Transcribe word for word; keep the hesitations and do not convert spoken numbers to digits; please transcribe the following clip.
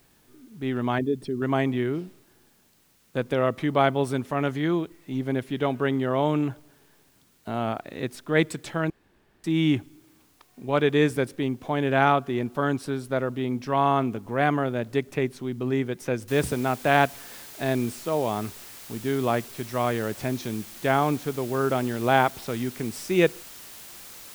be reminded to remind you that there are pew Bibles in front of you, even if you don't bring your own. Uh, it's great to turn, see what it is that's being pointed out, the inferences that are being drawn, the grammar that dictates we believe it says this and not that, and so on. We do like to draw your attention down to the word on your lap so you can see it